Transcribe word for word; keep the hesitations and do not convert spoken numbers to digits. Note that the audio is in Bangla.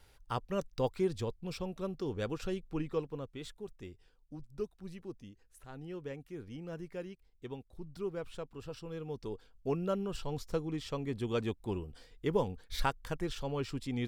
আপনার ত্বকের যত্ন সংক্রান্ত ব্যবসায়িক পরিকল্পনা পেশ করতে উদ্যোগ পুঁজিপতি, স্থানীয় ব্যাঙ্কের ঋণ আধিকারিক এবং ক্ষুদ্র ব্যবসা প্রশাসনের মতো অন্যান্য সংস্থাগুলির সঙ্গে যোগাযোগ করুন এবং সাক্ষাতের সময়সূচী নির্ধারণ করুন।